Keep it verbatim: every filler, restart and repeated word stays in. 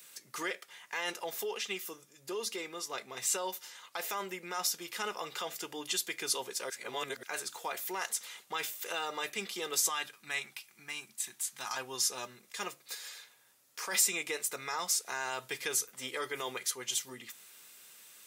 grip, and unfortunately for those gamers like myself, I found the mouse to be kind of uncomfortable just because of its ergonomics, as it's quite flat. My uh, my pinky on the side make made it that I was um, kind of pressing against the mouse uh, because the ergonomics were just really